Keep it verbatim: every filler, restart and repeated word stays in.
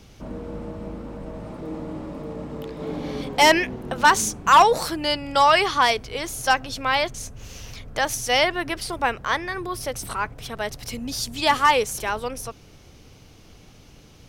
Ähm, was auch eine Neuheit ist, sag ich mal jetzt, dasselbe gibt es noch beim anderen Bus. Jetzt fragt mich aber jetzt bitte nicht, wie der heißt, ja, sonst...